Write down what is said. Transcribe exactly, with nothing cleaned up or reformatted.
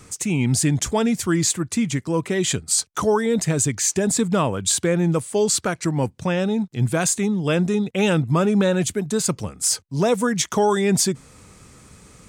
teams in twenty-three strategic locations. Corient has extensive knowledge spanning the full spectrum of planning, investing, lending, and money management disciplines. Leverage Corient's